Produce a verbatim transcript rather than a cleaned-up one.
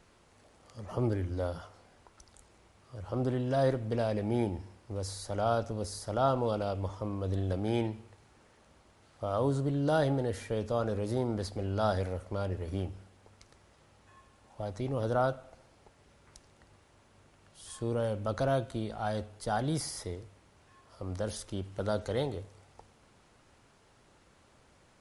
अल्हम्दुलिल्लाह अल्हम्दुलिल्लाहि रब्बिल आलमीन वस्सलातु वस्सलामु अला मुहम्मदिल अमीन फ़अऊज़ु बिल्लाहि मिनश शैतानिर रजीम बिस्मिल्लाहिर रहमानिर रहीम। ख़वातीन व हज़रात, सूरह बकरा की आयत चालीस से हम दर्स की इब्तिदा करेंगे।